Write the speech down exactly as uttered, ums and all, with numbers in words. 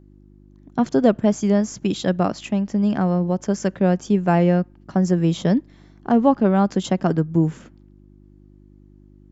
after the President's speech about strengthening our water security via conservation I walked around to check out the booth